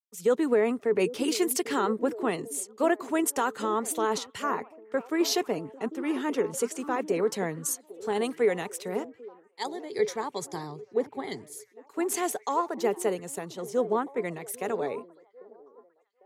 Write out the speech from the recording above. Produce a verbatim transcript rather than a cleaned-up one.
you'll be wearing for vacations to come with Quince. Go to quince.com slash pack for free shipping and three sixty-five day returns. Planning for your next trip? Elevate your travel style with Quince. Quince has all the jet-setting essentials you'll want for your next getaway,